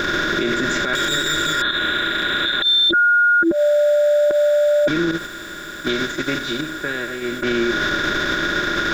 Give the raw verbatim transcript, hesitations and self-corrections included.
ele se dedica, ele